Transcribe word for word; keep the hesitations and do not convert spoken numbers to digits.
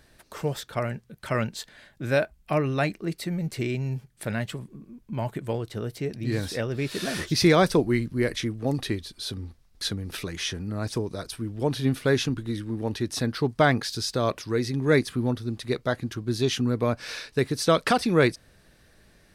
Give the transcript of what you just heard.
cross-current currents that are likely to maintain financial market volatility at these yes. elevated levels. You see, I thought we, we actually wanted some some inflation, and I thought that we wanted inflation because we wanted central banks to start raising rates. We wanted them to get back into a position whereby they could start cutting rates.